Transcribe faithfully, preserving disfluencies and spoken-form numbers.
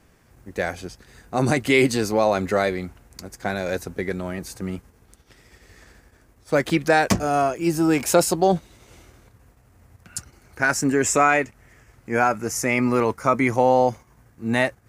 dashes on my gauges while I'm driving. That's kind of, that's a big annoyance to me. So I keep that uh, easily accessible. Passenger side, you have the same little cubby hole net